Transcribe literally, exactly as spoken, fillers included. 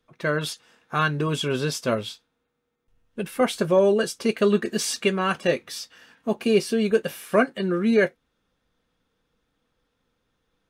and those resistors. But first of all, let's take a look at the schematics. Okay, so you got the front and rear